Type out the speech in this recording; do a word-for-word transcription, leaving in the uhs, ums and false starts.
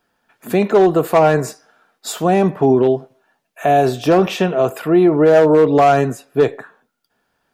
Finkel defines Swampoodle as junction of three railroad lines, Vic.